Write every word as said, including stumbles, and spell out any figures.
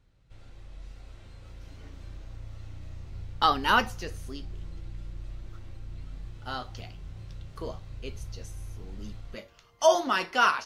Oh, now it's just sleeping. Okay, cool. It's just sleeping. Oh my gosh!